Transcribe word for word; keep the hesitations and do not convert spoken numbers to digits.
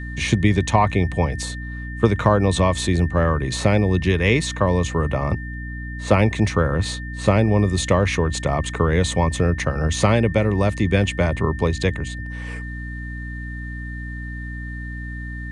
should be the talking points for the Cardinals' offseason priorities. Sign a legit ace, Carlos Rodon. Sign Contreras. Sign one of the star shortstops, Correa, Swanson, or Turner. Sign a better lefty bench bat to replace Dickerson.